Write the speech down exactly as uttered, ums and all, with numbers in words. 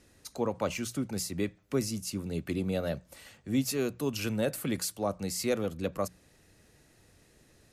скоро почувствует на себе позитивные перемены. Ведь тот же Netflix, платный сервер для просмотра